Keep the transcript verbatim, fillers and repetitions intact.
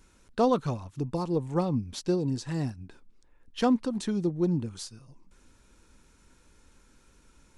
Dólokhov, the bottle of rum still in his hand, jumped onto the window-sill.